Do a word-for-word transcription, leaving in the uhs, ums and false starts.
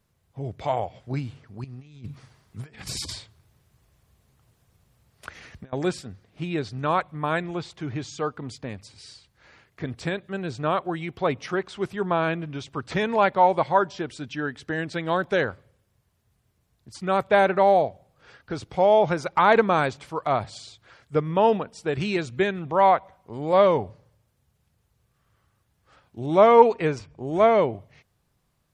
Oh, Paul, we, we need this. Now listen, he is not mindless to his circumstances. Contentment is not where you play tricks with your mind and just pretend like all the hardships that you're experiencing aren't there. It's not that at all. Because Paul has itemized for us the moments that he has been brought low. Low is low.